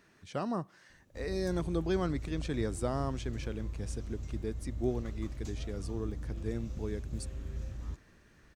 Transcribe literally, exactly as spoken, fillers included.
שמה אנחנו מדברים על מקרים של יזם שמשלם כסף לפקידי ציבור נגיד כדי שיעזרו לו לקדם פרויקט מסוים.